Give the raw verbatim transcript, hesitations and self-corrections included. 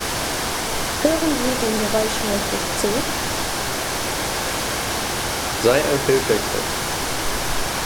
Hören Sie dem Geräusch wirklich zu? Sei ein Filmfilter.